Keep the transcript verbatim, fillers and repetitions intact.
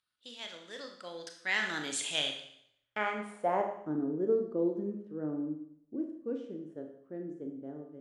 He had a little gold crown on his head, and sat on a little golden throne with cushions of crimson velvet.